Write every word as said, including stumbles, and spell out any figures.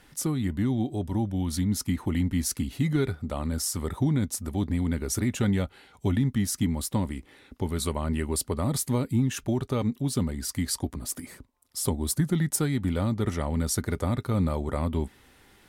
Je bil ob robu zimskih olimpijskih iger danes vrhunec dvodnevnega srečanja Olimpijski mostovi, povezovanje gospodarstva in športa v zamejskih skupnostih. Sogostiteljica je bila državna sekretarka na uradu